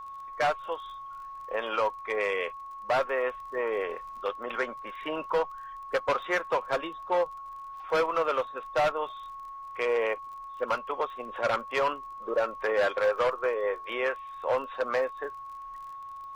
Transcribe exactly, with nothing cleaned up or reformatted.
casos en lo que va de este dos mil veinticinco, que por cierto, Jalisco fue uno de los estados que se mantuvo sin sarampión durante alrededor de diez, once meses,